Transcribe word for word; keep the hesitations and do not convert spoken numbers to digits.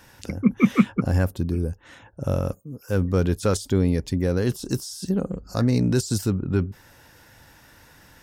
Uh, I have to do that, uh, but it's us doing it together. It's it's you know, I mean, this is the the